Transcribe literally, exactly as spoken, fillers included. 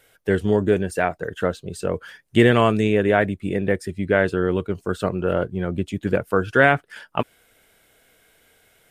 there's more goodness out there. Trust me. So get in on the, uh, the I D P index. If you guys are looking for something to, you know, get you through that first draft. I'm